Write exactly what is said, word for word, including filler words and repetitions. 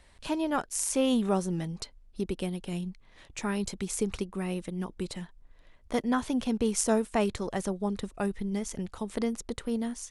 "Can you not see, Rosamond," he began again, trying to be simply grave and not bitter, "that nothing can be so fatal as a want of openness and confidence between us?